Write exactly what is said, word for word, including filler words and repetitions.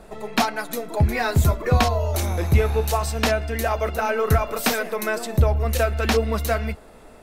Con ganas de un comienzo, bro. El tiempo pasa lento y la verdad lo represento. Me siento contento, el humo está en mi